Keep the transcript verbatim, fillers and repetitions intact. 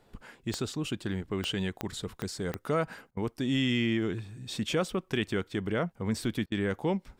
и со слушателями повышения курсов ка эс эр ка. Вот и сейчас, вот третьего октября, в Институте Реакомп